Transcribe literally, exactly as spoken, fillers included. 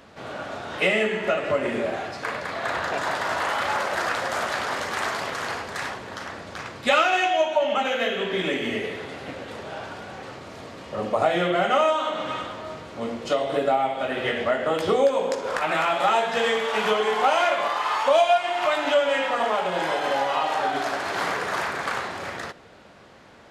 એમ તરફડી રહ્યા છે. ક્યારે મોકો મળે ને લૂંટી લઈએ. પણ ભાઈઓ બહેનો, હું ચોકીદાર તરીકે બેઠો છું અને આ રાજ્યની તિજોરી પર કોઈ પંજો નહીં પડવા દઉં.